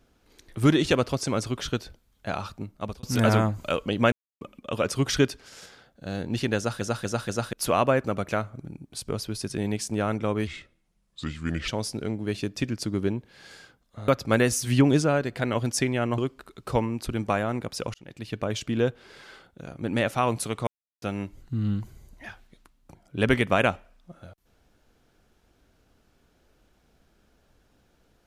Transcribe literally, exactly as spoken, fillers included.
Würde ich aber trotzdem als Rückschritt erachten. Aber trotzdem, ja. also ich meine auch als Rückschritt, äh, nicht in der Sache, Sache, Sache, Sache zu arbeiten, aber klar, Spurs wirst jetzt in den nächsten Jahren, glaube ich, sich wenig Chancen, irgendwelche Titel zu gewinnen. Äh, Gott, meine, ist, wie jung ist er? Der kann auch in zehn Jahren noch zurückkommen zu den Bayern. Gab es ja auch schon etliche Beispiele. Äh, mit mehr Erfahrung zurückkommen, dann hm. ja, Level geht weiter.